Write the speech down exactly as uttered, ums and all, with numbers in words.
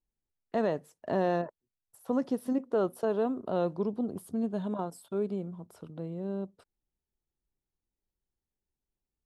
Evet, e, sana kesinlikle atarım. E, grubun ismini de hemen söyleyeyim hatırlayıp.